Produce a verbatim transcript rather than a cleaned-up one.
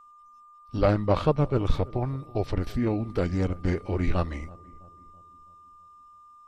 La embajada del Japón ofreció un taller de origami.